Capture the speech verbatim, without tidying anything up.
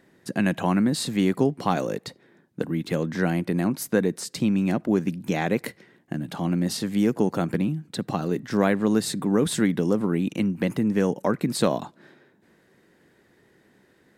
an autonomous vehicle pilot. The retail giant announced that it's teaming up with Gatik, an autonomous vehicle company, to pilot driverless grocery delivery in Bentonville, Arkansas.